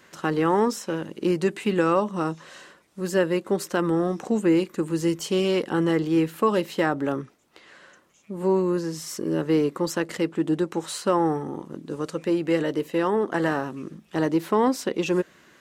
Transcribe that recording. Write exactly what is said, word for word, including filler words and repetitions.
Notre alliance, et depuis lors, vous avez constamment prouvé que vous étiez un allié fort et fiable. Vous avez consacré plus de deux pour cent de votre P I B à la, défense, à la, à la défense et je me